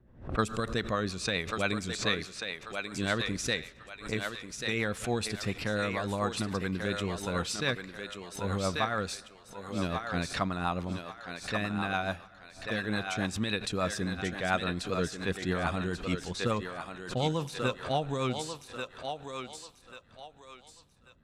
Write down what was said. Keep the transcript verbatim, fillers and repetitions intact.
First birthday parties are safe. First Weddings are safe. Are safe. Weddings you know, everything's safe. If everything's safe. They are forced to take care of a large number of individuals that are sick or who have virus, you know, kind of coming out of them, then uh, they're going to transmit it to us in big gatherings, whether it's fifty or a hundred people. So all of the all roads, all of the all roads.